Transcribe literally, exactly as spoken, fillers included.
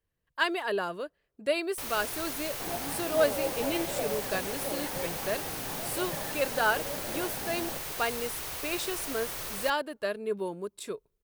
امہِ علاوٕ دیمِس باسیٚو زِ سُہ روزِ اِننٛگ شروٗع کرنہٕ سۭتۍ بہتر سُہ کِردار یُس تٔمۍ پننِس پیشس منٛز زیادٕ تر نِبومُت چھُ۔